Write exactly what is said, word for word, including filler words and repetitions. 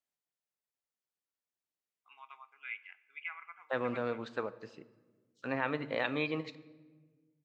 মতামত হলো এইটা। তুমি কি আমার কথা হ্যাঁ বুঝতে বন্ধু, আমি পারতেছো? বুঝতে পারতেছি। মানে আমি, আমি এই জিনিসটা